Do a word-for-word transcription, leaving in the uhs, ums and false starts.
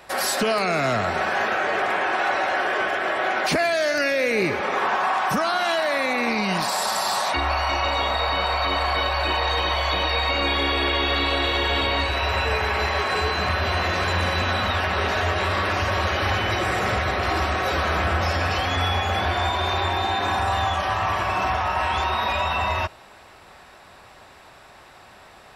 Stir. Carey Price.